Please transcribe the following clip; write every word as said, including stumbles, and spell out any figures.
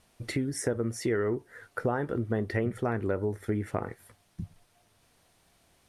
two seven zero, climb and maintain flight level three five.